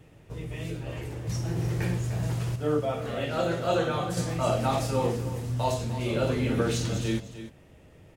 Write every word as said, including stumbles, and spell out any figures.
If anything, they're about right. Other other Knox, uh, Knoxville, Austin Peay, other universities do.